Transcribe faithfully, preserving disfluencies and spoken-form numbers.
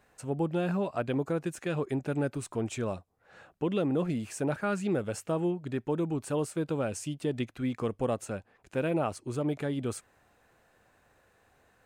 svobodného a demokratického internetu skončila. Podle mnohých se nacházíme ve stavu, kdy podobu celosvětové sítě diktují korporace, které nás uzamykají do